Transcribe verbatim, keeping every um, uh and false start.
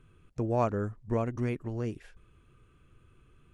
The water brought a great relief.